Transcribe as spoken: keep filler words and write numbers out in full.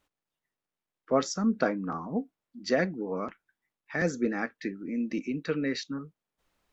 For some time now, Jaguar has been active in the international